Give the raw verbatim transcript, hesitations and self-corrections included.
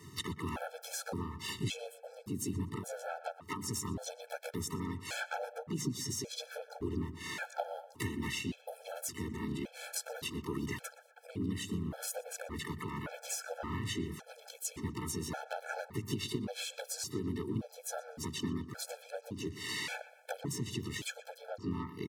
které vytiskala, že v Umětících na Praze západ. Tam se samozřejmě také dostaneme, ale po písničce si ještě chvilku budeme o té naší umělecké branži společně povídat. Dnešním stavička Klára Vytisková žije v Umětících na Praze západ, ale teď ještě než docestujeme do Umětic a začneme prostě výletníčit. Pojďme se ještě trošičku podívat na